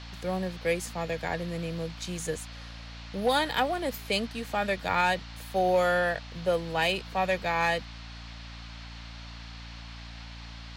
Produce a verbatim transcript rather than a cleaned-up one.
throne of grace, Father God, in the name of Jesus. One, I want to thank you, Father God, for the light, Father God,